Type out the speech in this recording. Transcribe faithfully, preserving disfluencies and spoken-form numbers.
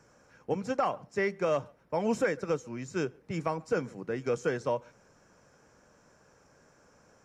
我们知道这个房屋税，这个属于是地方政府的一个税收。